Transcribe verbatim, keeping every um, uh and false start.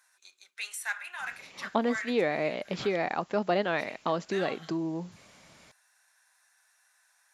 Honestly right actually right I will fail but then right I will still like do